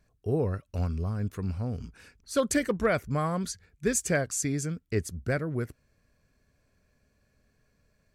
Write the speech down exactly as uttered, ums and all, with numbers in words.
or online from home. So take a breath, moms. This tax season, it's better with